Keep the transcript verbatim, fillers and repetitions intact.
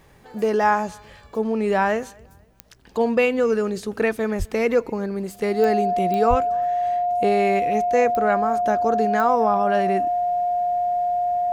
de las comunidades, convenio de Unisucre F M Estéreo con el Ministerio del Interior. Eh, este programa está coordinado bajo la dirección